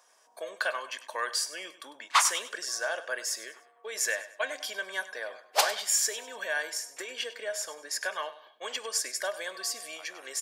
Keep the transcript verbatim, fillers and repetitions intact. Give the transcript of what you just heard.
com um canal de cortes no YouTube sem precisar aparecer? Pois é, olha aqui na minha tela, mais de cem mil reais desde a criação desse canal, onde você está vendo esse vídeo nesse